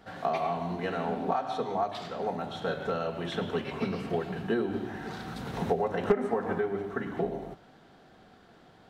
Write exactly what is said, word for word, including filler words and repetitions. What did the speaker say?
Um, you know, lots and lots of elements that uh, we simply couldn't afford to do. But what they could afford to do was pretty cool.